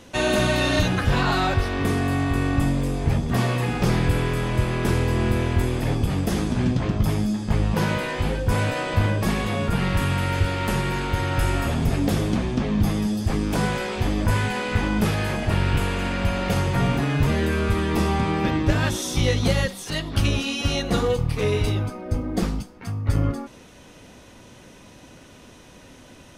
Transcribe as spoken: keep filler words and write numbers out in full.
Jetzt im Kino käme.